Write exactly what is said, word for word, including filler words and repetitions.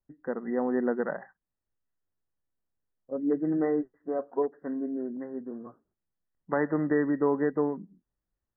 कर दिया मुझे लग रहा है। और लेकिन मैं इसमें आपको ऑप्शन भी नहीं, नहीं दूंगा। भाई तुम दे भी दोगे तो